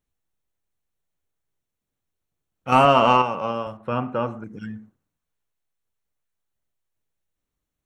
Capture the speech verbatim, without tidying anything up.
اه اه اه فهمت قصدك، ايوه.